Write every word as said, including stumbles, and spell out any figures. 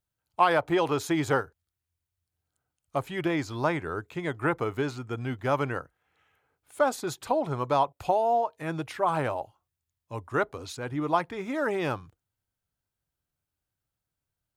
I appeal to Caesar." A few days later, King Agrippa visited the new governor. Festus told him about Paul and the trial. Agrippa said he would like to hear him.